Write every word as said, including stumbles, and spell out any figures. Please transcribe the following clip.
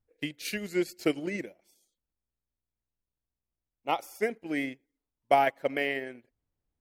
he chooses to lead us, not simply by command